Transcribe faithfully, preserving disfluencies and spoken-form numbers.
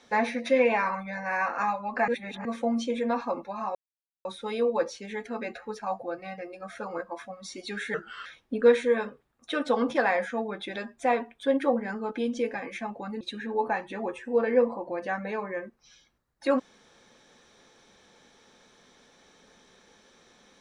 原来是这样，原来啊，我感觉这个风气真的很不好，所以我其实特别吐槽国内的那个氛围和风气，就是一个是就总体来说，我觉得在尊重人和边界感上，国内就是我感觉我去过的任何国家，没有人就